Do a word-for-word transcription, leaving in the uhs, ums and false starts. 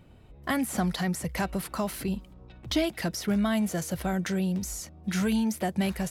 and sometimes a cup of coffee. Jacobs reminds us of our dreams, dreams that make us